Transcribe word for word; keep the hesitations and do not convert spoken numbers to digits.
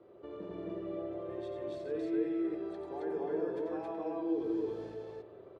As you can see, it's quite a large pile of wood.